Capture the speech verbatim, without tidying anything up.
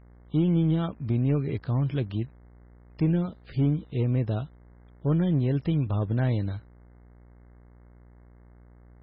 ᱤᱧ ᱤᱧᱟᱹᱜ ᱵᱤᱱᱤᱭᱳᱜ ᱮᱠᱟᱣᱩᱱᱴ ᱞᱟᱹᱜᱤᱫ ᱛᱤᱱᱟᱹᱜ ᱯᱷᱤᱧ ᱮᱢ ᱮᱫᱟ ᱚᱱᱟ ᱧᱮᱞᱛᱮᱧ ᱵᱷᱟᱵᱽᱱᱟᱭᱮᱱᱟ ᱾